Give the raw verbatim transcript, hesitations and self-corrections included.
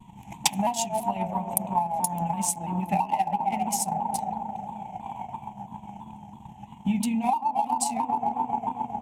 And that should flavor up the broth very nicely without adding any salt. You do not want to